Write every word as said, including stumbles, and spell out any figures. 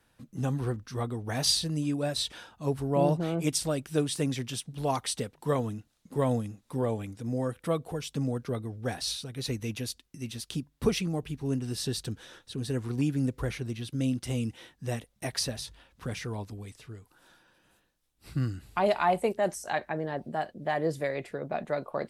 number of drug arrests in the U S overall. Mm-hmm. It's like those things are just lockstep, growing, growing, growing. The more drug courts, the more drug arrests. Like I say, they just they just keep pushing more people into the system. So instead of relieving the pressure, they just maintain that excess pressure all the way through. Hmm. I, I think that's, I, I mean, I, that that is very true about drug courts.